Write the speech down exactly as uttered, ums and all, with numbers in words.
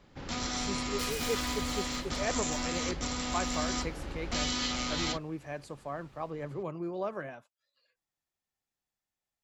It's just it it it it's just it's admirable, and it it by far takes the cake on everyone we've had so far and probably everyone we will ever have.